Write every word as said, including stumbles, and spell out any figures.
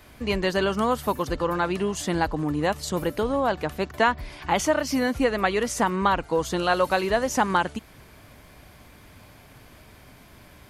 Pendientes de los nuevos focos de coronavirus en la comunidad, sobre todo al que afecta a esa residencia de mayores San Marcos, en la localidad de San Martín.